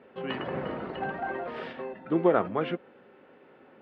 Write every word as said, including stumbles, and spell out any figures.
Donc voilà, moi je